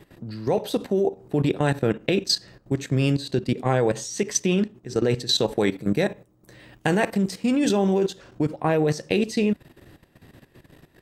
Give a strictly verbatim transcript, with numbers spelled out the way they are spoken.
drop support for the iPhone eight, which means that the i O S sixteen is the latest software you can get. And that continues onwards with i O S eighteen.